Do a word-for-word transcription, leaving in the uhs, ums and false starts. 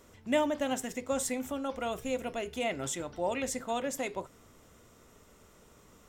Νέο μεταναστευτικό σύμφωνο προωθεί η Ευρωπαϊκή Ένωση, όπου όλες οι χώρες θα υποχρεώσουν